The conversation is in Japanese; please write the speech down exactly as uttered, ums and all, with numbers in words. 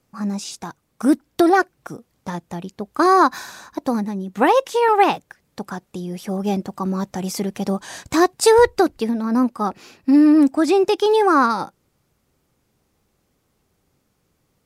お話ししたグッドラックだったりとか、あとは何、break your legとかっていう表現とかもあったりするけど、タッチウッドっていうのはなんか、うーん、個人的には